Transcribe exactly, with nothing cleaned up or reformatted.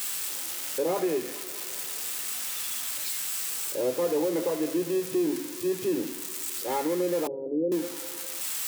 Rabi, có thể quên là có thể đi đi đi đi đi, à nó nên là